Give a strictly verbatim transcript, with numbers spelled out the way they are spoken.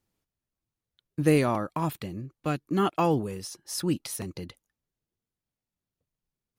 They are often, but not always, sweet-scented.